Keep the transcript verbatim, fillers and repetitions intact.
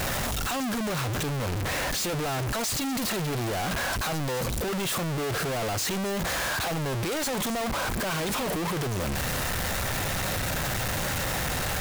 आंगोमोहाबदोंमोन जेब्ला कास्टिं दिथागिरिया आंनो अडिशनबो होआलासेनो आंनो बे सावथुनाव गाहाय फावखौ होदोंमोन।